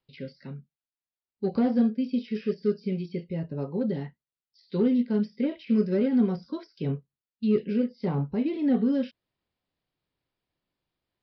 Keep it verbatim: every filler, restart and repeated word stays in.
прическам. Указом тысяча шестьсот семьдесят пятого года стольникам, стряпчим и дворянам московским и жильцам повелено было